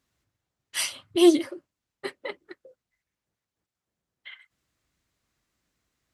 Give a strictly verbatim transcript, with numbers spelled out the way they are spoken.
Y yo